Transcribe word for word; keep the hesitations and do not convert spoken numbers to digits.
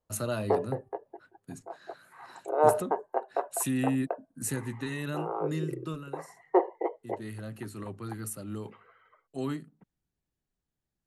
pasar a ello, ¿no? Pues, ¿listo? Si, si a ti te dieran mil dólares y te dijeran que solo puedes gastarlo hoy